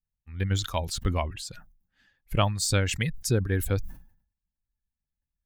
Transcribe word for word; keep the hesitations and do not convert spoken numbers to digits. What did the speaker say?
musikalsk begavelse. Franz Schmidt blir født